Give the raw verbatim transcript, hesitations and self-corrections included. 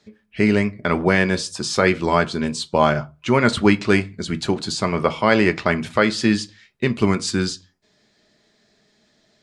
healing and awareness to save lives and inspire. Join us weekly as we talk to some of the highly acclaimed faces, influencers,